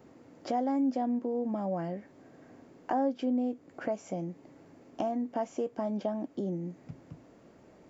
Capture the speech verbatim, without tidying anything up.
Jalan Jambu Mawar, Aljunied Crescent and Pasir Panjang Inn.